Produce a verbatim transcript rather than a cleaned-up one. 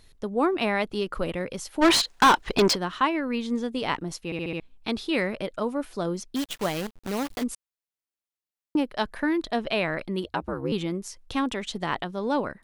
The warm air at the equator is forced up into the higher regions of the atmosphere, and here it overflows each way, north and south, a current of air in the upper regions counter to that of the lower.